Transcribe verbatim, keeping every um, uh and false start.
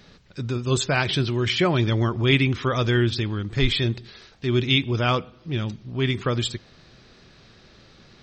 the, those factions were showing. They weren't waiting for others. They were impatient. They would eat without, you know, waiting for others to